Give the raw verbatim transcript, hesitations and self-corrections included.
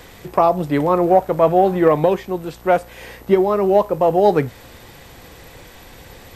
problems? Do you want to walk above all your emotional distress? Do you want to walk above all the